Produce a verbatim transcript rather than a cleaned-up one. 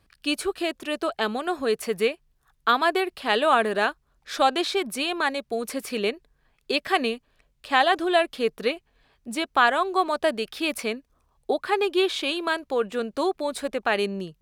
কিছু ক্ষেত্রে তো এমনও হয়েছে যে, আমাদের খেলোয়াড়রা স্বদেশে যে মানে পৌঁছেছিলেন, এখানে খেলাধুলার ক্ষেত্রে যে পারঙ্গমতা দেখিয়েছেন, ওখানে গিয়ে সেই মান পর্যন্তও পৌঁছতে পারেননি।